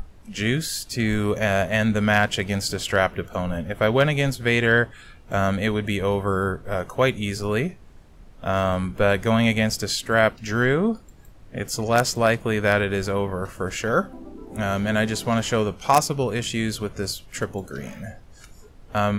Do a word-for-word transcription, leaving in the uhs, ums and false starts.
juice to uh, end the match against a strapped opponent. If I went against Vader, um, it would be over uh, quite easily. Um, but going against a strapped Drew, it's less likely that it is over for sure. Um, and I just want to show the possible issues with this triple green. Um,